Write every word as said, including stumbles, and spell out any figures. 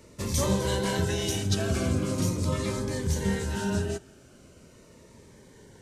Toda la dicha